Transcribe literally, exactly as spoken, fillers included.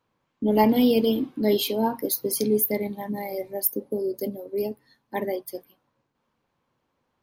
Nolanahi ere, gaixoak espezialistaren lana erraztuko duten neurriak har ditzake.